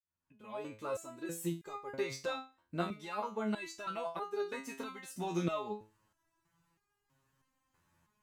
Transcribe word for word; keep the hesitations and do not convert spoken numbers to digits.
Drawing class ಅಂದ್ರೆ ಸಿಕ್ಕಾಪಟ್ಟೆ ಇಷ್ಟ. ನಮ್ಗೆ ಯಾವ ಬಣ್ಣ ಇಷ್ಟನೋ ಅದ್ರಲ್ಲೇ ಚಿತ್ರ ಬಿಡಿಸಬಹುದು ನಾವು.